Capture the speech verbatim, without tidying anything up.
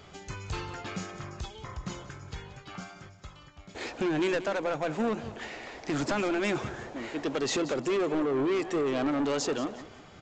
Una linda tarde para jugar al fútbol, disfrutando con amigos. ¿Qué te pareció el partido? ¿Cómo lo viviste? Ganaron dos a cero, ¿no?